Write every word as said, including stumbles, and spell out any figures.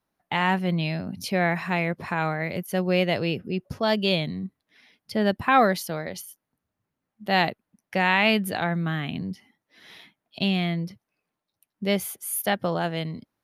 avenue to our higher power. It's a way that we we plug in to the power source that guides our mind. And this step eleven